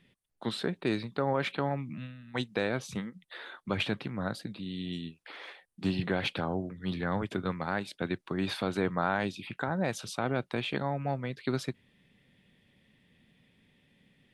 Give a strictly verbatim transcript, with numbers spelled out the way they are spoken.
Com certeza. Então, eu acho que é uma, uma ideia, assim, bastante massa de, de gastar um milhão e tudo mais, para depois fazer mais e ficar nessa, sabe? Até chegar um momento que você